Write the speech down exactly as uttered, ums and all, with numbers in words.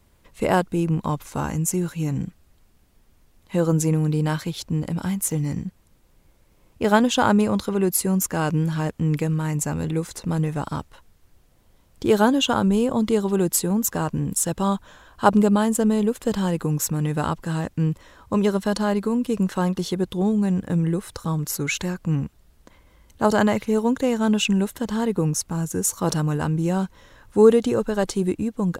für Erdbebenopfer in Syrien. Hören Sie nun die Nachrichten im Einzelnen. Iranische Armee und Revolutionsgarden halten gemeinsame Luftmanöver ab. Die iranische Armee und die Revolutionsgarden Sepah haben gemeinsame Luftverteidigungsmanöver abgehalten, um ihre Verteidigung gegen feindliche Bedrohungen im Luftraum zu stärken. Laut einer Erklärung der iranischen Luftverteidigungsbasis Khatam al-Anbiya wurde die operative Übung